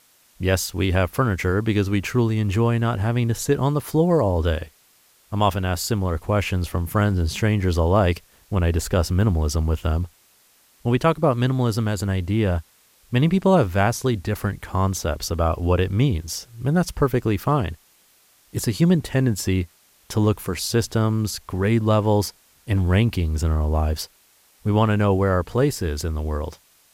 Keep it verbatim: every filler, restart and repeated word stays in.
Yes, we have furniture because we truly enjoy not having to sit on the floor all day. I'm often asked similar questions from friends and strangers alike when I discuss minimalism with them. When we talk about minimalism as an idea, many people have vastly different concepts about what it means, and that's perfectly fine. It's a human tendency to look for systems, grade levels, and rankings in our lives. We want to know where our place is in the world.